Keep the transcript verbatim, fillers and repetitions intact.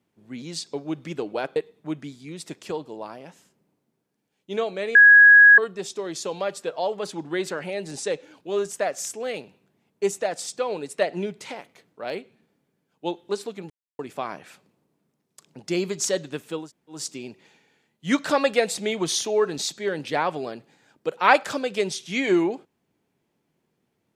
reason, or would be the weapon, would be used to kill Goliath? You know, many heard this story so much that all of us would raise our hands and say, well, it's that sling, it's that stone, it's that new tech, right? Well, let's look in verse forty-five. David said to the Philistine, you come against me with sword and spear and javelin, but I come against you